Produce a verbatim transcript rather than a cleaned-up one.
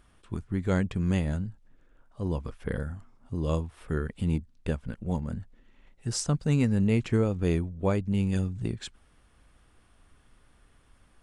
with regard to man, a love affair, a love for any definite woman, is something in the nature of a widening of the experience.